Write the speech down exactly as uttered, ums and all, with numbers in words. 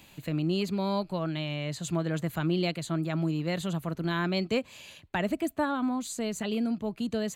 el feminismo, con eh, esos modelos de familia que son ya muy diversos, afortunadamente. Parece que estábamos eh, saliendo un poquito de